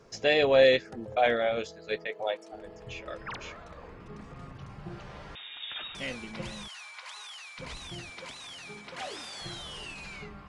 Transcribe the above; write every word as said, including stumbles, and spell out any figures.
Stay away from fire arrows because they take a long time to charge. Handyman.